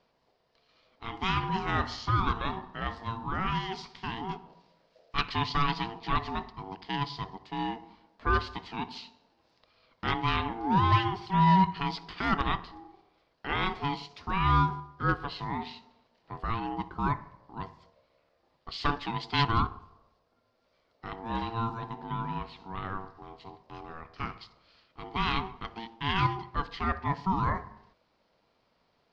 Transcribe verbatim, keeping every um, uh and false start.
And then we have Suleiman as the wise king, exercising judgment in the case of the two prostitutes, and then ruling through his cabinet and his twelve officers, providing the court with a sumptuous dinner and rolling over the glorious rare mentioned in our text. And then, at the end of chapter four,